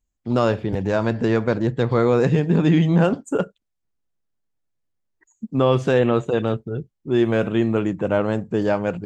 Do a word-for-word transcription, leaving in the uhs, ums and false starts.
No, definitivamente yo perdí este juego de, de adivinanza. No sé, no sé, no sé. Sí, me rindo, literalmente ya me rindo.